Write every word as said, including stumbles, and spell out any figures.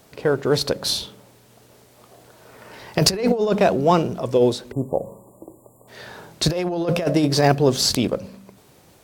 characteristics. And today we'll look at one of those people. Today we'll look at the example of Stephen.